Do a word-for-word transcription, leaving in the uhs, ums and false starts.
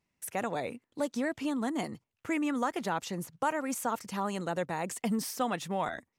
getaway, like European linen, premium luggage options, buttery soft Italian leather bags, and so much more.